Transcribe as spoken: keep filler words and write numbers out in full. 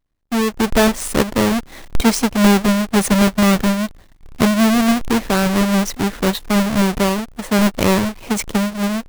He will be best, said they, to seek Mabon, the son of Mabon, and he will not be found unless we first find Nabal, the son of Er, his kinsman.